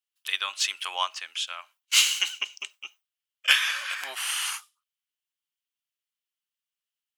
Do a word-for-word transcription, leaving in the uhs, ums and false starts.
they don't seem to want him, so. Oof.